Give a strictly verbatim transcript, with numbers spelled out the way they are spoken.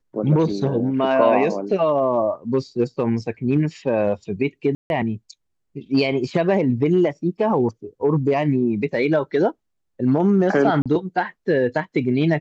ولا في بص ال- في هما يا قاعة اسطى، ولا؟ بص يا اسطى، هما ساكنين في في بيت كده يعني، يعني شبه الفيلا سيكا، هو في قرب يعني بيت عيلة وكده. المهم يا اسطى حلو. عندهم تحت تحت جنينة